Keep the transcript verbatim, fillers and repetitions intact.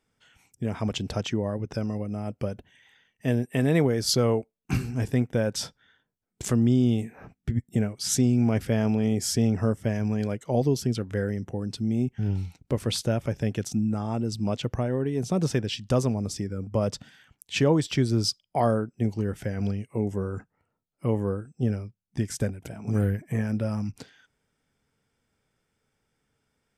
you know, how much in touch you are with them or whatnot. But, and, and anyways, so I think that for me, you know, seeing my family, seeing her family, like all those things are very important to me. Mm. But for Steph, I think it's not as much a priority. It's not to say that she doesn't want to see them, but she always chooses our nuclear family over, over, you know, the extended family. Right. And, um,